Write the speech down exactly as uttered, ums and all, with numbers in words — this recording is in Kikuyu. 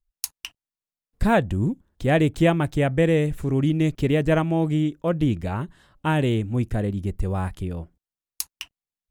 KADU kĩarĩ kĩama kĩa mbere bũrũri-inĩ kĩrĩa Jaramogi Odinga arĩ mũikarĩri gĩtĩ wakĩo.